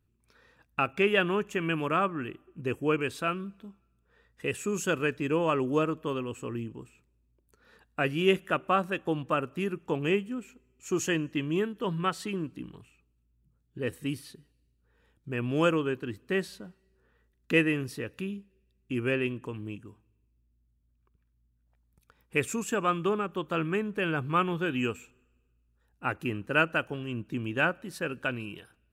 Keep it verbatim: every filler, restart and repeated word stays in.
Aquella noche memorable de Jueves Santo, Jesús se retiró al huerto de los Olivos. Allí es capaz de compartir con ellos sus sentimientos más íntimos. Les dice: me muero de tristeza, quédense aquí y velen conmigo. Jesús se abandona totalmente en las manos de Dios, a quien trata con intimidad y cercanía.